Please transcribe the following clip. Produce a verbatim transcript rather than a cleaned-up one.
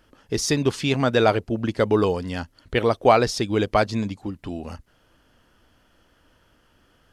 essendo firma della Repubblica Bologna, per la quale segue le pagine di cultura.